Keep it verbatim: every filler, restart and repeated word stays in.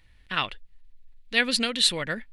Out. There was no disorder.